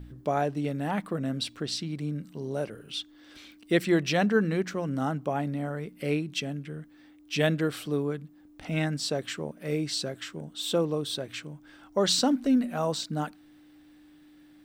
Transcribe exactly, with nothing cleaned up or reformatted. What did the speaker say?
by the acronym's preceding letters. If you're gender-neutral, non-binary, agender, gender-fluid, pansexual, asexual, solosexual, or something else not